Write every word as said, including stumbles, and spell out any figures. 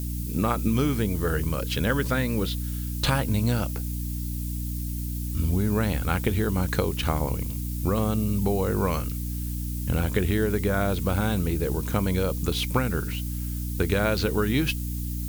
not moving very much, and everything was tightening up. And we ran. I could hear my coach hollering, "Run, boy, run." And I could hear the guys behind me that were coming up, the sprinters, the guys that were used